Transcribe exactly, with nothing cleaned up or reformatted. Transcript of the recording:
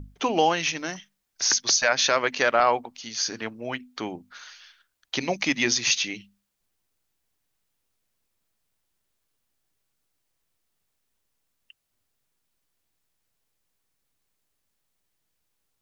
muito longe, né? Se você achava que era algo que seria muito, que nunca iria existir.